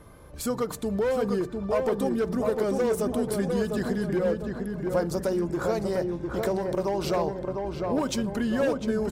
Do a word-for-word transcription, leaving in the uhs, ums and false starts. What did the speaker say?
Все как в тумане, как в тумане, а потом я вдруг а оказался тут среди этих ребят. Вайм затаил дыхание, и Колон продолжал. Очень приятные